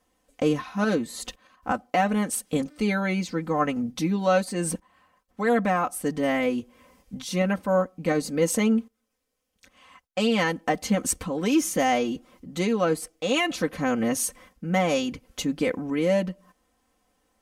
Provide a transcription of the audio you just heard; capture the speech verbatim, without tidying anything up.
a host of evidence and theories regarding Doulos' whereabouts the day Jennifer goes missing, and attempts police say Doulos and Troconis made to get rid